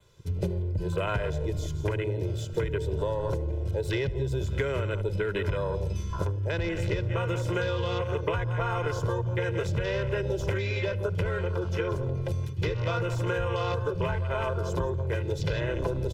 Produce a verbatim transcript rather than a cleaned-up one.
His eyes get squinty and he's straight as a log as he empties his gun at the dirty dog. And he's hit by the smell of the black powder smoke and the stand in the street at the turn of a joke. Hit by the smell of the black powder smoke and the stand in the